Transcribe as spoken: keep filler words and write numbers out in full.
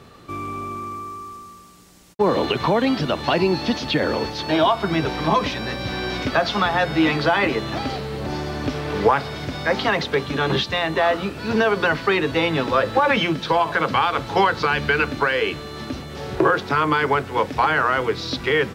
World, according to the Fighting Fitzgeralds. They offered me the promotion. That's when I had the anxiety attack. What? I can't expect you to understand, Dad. You, you've never been afraid a day in your life. What are you talking about? Of course I've been afraid. First time I went to a fire, I was scared